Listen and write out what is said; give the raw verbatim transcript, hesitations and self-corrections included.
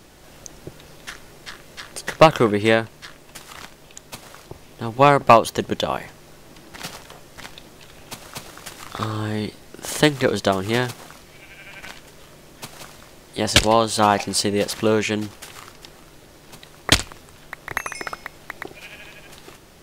Let's go back over here. Now, whereabouts did we die? I think it was down here. Yes, it was. I can see the explosion.